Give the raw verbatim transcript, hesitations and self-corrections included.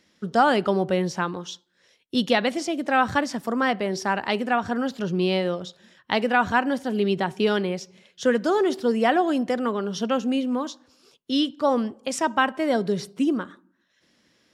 resultado de cómo pensamos. Y que a veces hay que trabajar esa forma de pensar, hay que trabajar nuestros miedos, hay que trabajar nuestras limitaciones, sobre todo nuestro diálogo interno con nosotros mismos y con esa parte de autoestima.